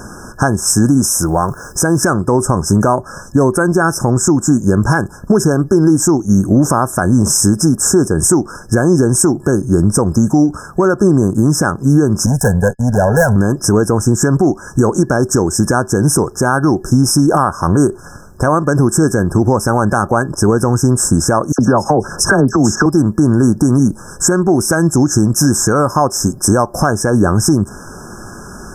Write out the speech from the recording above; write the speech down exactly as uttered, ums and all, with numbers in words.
和十例死亡，三项都创新高。有专家从数据研判，目前病例数已无法反映实际确诊数，染疫人数被严重低估。为了避免影响医院急诊的医疗量能，指挥中心宣布，有一百九十家诊所加入 P C R 行列。台湾本土确诊突破三万大关，指挥中心取消疫调后，再度修订病例定义，宣布三族群自十二号起，只要快筛阳性